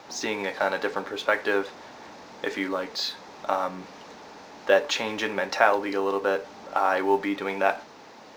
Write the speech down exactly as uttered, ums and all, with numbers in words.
seeing a kind of different perspective, if you liked um, that change in mentality a little bit, I will be doing that.